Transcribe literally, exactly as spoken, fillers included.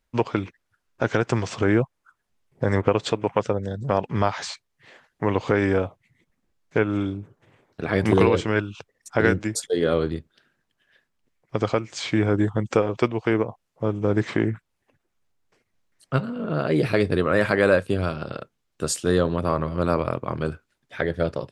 اطبخ الاكلات المصريه. يعني مجربتش اطبخ مثلا يعني مع- محشي، ملوخيه، ال- الحاجات اللي المكرونه هي بشاميل، الحاجات دي المصرية أوي دي. ما دخلتش فيها دي. انت بتطبخ ايه بقى ولا ليك في ايه؟ أنا أي حاجة تقريبا، أي حاجة ألاقي فيها تسلية ومتعة وأنا بعملها بقى بعملها. حاجة فيها